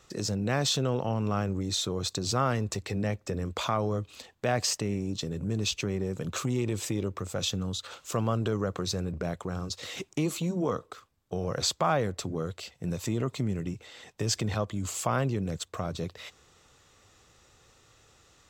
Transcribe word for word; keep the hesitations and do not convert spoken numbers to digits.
is a national online resource designed to connect and empower backstage and administrative and creative theater professionals from underrepresented backgrounds. If you work or aspire to work in the theater community, this can help you find your next project.